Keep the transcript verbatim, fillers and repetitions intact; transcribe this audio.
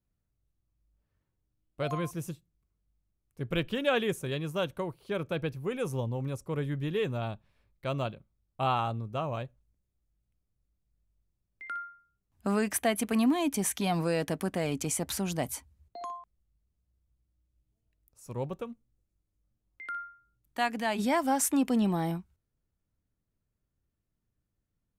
Поэтому если... Се... Ты прикинь, Алиса, я не знаю, какого хера ты опять вылезла, но у меня скоро юбилей на канале. А, ну давай. Вы, кстати, понимаете, с кем вы это пытаетесь обсуждать? С роботом? Тогда я вас не понимаю.